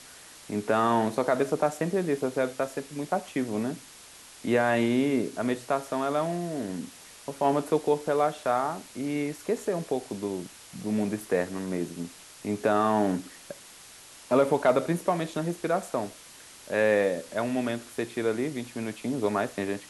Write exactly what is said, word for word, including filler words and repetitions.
Então, sua cabeça está sempre ali, seu cérebro está sempre muito ativo, né? E aí, a meditação, ela é um, uma forma do seu corpo relaxar e esquecer um pouco do, do mundo externo mesmo. Então, ela é focada principalmente na respiração. É, é um momento que você tira ali vinte minutinhos ou mais, tem gente